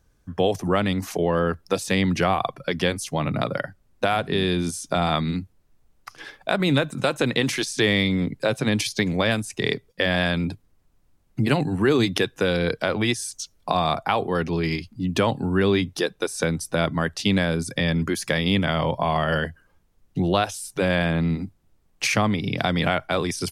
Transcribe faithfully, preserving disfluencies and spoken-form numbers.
both running for the same job against one another. That is, um, I mean, that's that's an interesting that's an interesting landscape, and you don't really get the, at least uh, outwardly, you don't really get the sense that Martinez and Vizcaíno are less than chummy. I mean, I, at least as